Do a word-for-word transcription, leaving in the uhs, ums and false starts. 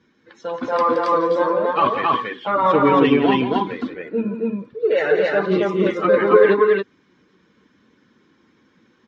Okay, okay. So we only use one base, maybe. Yeah, yeah.